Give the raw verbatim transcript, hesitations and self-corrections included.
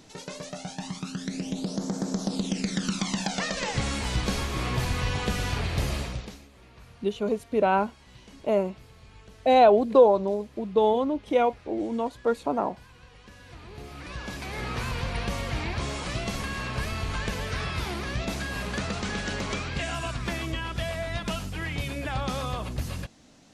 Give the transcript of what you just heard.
Deixa eu respirar. É. É, o dono. O dono que é o, o nosso personal.